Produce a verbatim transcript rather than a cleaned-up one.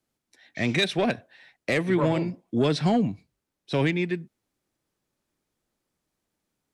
And guess what? Everyone was home. So he needed